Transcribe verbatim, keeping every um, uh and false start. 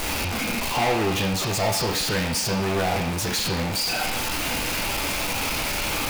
all regions was also experienced and rerouting was experienced.